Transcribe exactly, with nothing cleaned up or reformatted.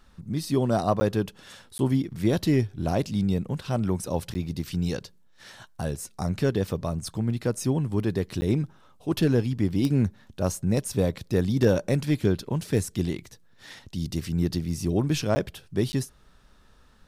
Mission erarbeitet sowie Werte, Leitlinien und Handlungsaufträge definiert. Als Anker der Verbandskommunikation wurde der Claim Hotellerie bewegen, das Netzwerk der Leader, entwickelt und festgelegt. Die definierte Vision beschreibt, welches